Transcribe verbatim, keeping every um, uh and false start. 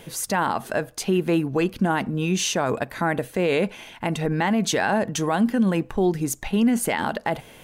Staff of T V weeknight news show A Current Affair and her manager drunkenly pulled his penis out at